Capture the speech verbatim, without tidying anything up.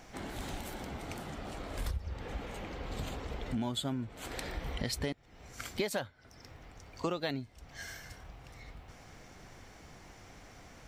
मौसम यस्तै के छ कुरोकानी